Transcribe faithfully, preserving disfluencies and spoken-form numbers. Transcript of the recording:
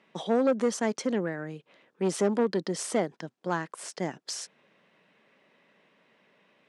The whole of this itinerary resembled a descent of black steps.